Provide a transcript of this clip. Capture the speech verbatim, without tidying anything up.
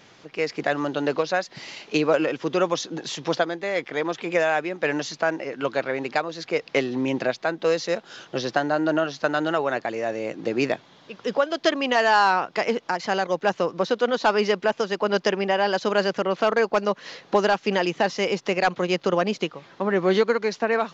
quieres quitar un montón de cosas y bueno, el futuro pues supuestamente creemos que quedará bien, pero nos están, eh, lo que reivindicamos es que el mientras tanto ese nos están dando, no nos están dando una buena calidad de, de vida. ¿Y, ¿Y cuándo terminará, a largo plazo? ¿Vosotros no sabéis de plazos de cuándo terminarán las obras de Zorrozaurre o cuándo podrá finalizarse este gran proyecto urbanístico? Hombre, pues yo creo que estaré bajo